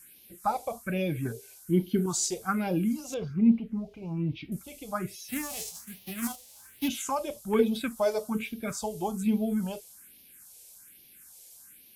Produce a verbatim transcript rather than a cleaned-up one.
etapa prévia em que você analisa junto com o cliente o que, que vai ser esse sistema e só depois você faz a quantificação do desenvolvimento